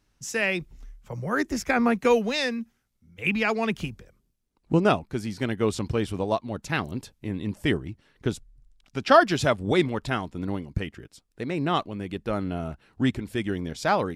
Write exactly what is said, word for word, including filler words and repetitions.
say, if I'm worried this guy might go win, maybe I want to keep him. Well, no, because he's going to go someplace with a lot more talent, in, in theory, because the Chargers have way more talent than the New England Patriots. They may not when they get done uh, reconfiguring their salary